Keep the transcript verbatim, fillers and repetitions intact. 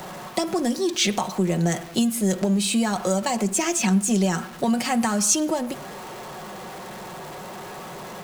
但不能一直保护人们，因此我们需要额外的加强剂量。我们看到新冠病